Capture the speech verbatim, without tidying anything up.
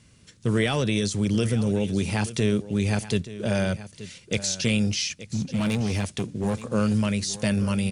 The reality is we live in the world. We have to we have to uh, exchange money. We have to work, earn money, spend money.